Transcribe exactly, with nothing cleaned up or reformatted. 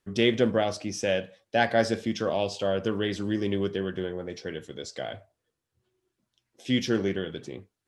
Dave Dombrowski said, that guy's a future all-star. The Rays really knew what they were doing when they traded for this guy. Future leader of the team.